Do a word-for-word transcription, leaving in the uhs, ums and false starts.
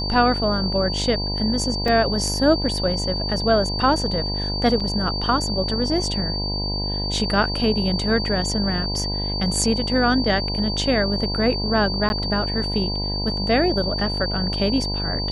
powerful on board ship, and Missus Barrett was so persuasive as well as positive that it was not possible to resist her. She got Katy into her dress and wraps, and seated her on deck in a chair with a great rug wrapped about her feet, with very little effort on Katy's part.